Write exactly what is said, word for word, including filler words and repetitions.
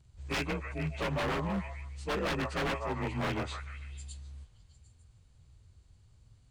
Ella, junto a Mahoma, fue habitada por los mayas.